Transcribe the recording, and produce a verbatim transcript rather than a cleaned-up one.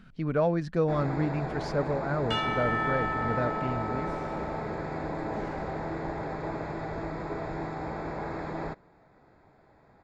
He would always go on reading for several hours without a break and without being weary.